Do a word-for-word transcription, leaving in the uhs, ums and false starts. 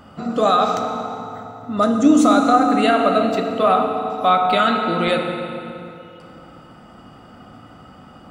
त्वा मंजूषाता क्रियापदं चित्वा वाक्यान् पूरयत्।